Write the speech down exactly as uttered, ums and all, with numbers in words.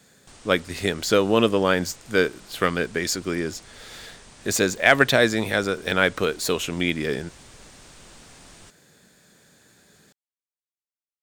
like the hymn. So one of the lines that's from it basically is, it says, advertising has a, and I put social media in,